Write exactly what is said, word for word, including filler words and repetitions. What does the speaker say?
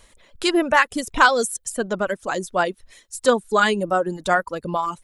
"Give him back his palace," said the butterfly's wife, still flying about in the dark like a moth.